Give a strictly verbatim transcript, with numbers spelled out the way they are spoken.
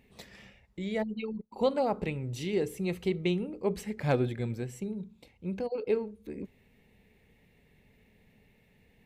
E aí, eu, quando eu aprendi, assim, eu fiquei bem obcecado, digamos assim. Então, eu